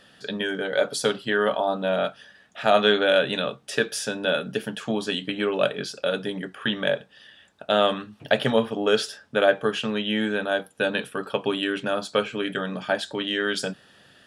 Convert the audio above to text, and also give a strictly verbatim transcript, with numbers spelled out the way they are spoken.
A new episode here on uh, how to, uh, you know, tips and uh, different tools that you could utilize uh, doing your pre-med. Um, I came up with a list that I personally use, and I've done it for a couple of years now, especially during the high school years. And